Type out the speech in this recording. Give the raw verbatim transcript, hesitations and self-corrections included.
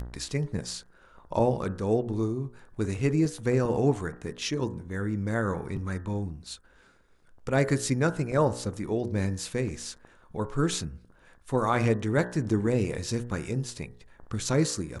distinctness, all a dull blue, with a hideous veil over it that chilled the very marrow in my bones. But I could see nothing else of the old man's face, or person, for I had directed the ray as if by instinct, precisely